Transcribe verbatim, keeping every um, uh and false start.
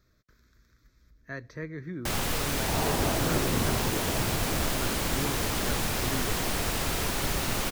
Add Tiger Who.